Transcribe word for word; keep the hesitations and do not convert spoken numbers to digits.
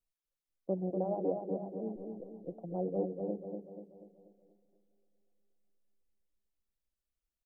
poner la variación de como algo diferente.